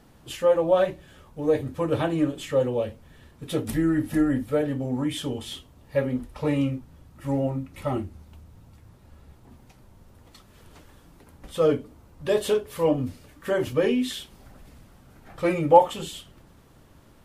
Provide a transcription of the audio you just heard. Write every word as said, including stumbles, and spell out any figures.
straight away, or they can put the honey in it straight away. It's a very, very valuable resource, having clean, drawn comb. So that's it from Trav's Bees, cleaning boxes,